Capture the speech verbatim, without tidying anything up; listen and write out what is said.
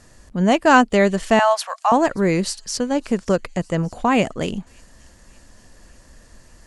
When they got there, the fowls were all at roost, so they could look at them quietly.